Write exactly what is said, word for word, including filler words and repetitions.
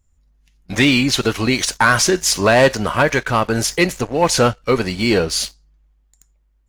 These would have leached acids, lead, and hydrocarbons into the water over the years.